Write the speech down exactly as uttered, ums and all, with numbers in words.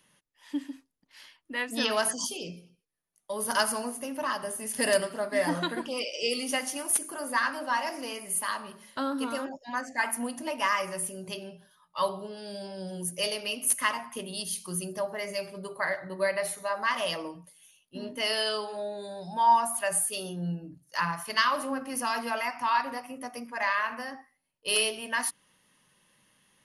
Deve E ser eu legal. assisti os as onze temporadas esperando pra ver ela, porque eles já tinham se cruzado várias vezes, sabe. Porque tem um Aham. umas partes muito legais, assim, tem alguns elementos característicos, então, por exemplo, do quar do guarda-chuva amarelo. Hum. Então, mostra, assim, a final de um episódio aleatório da quinta temporada, ele na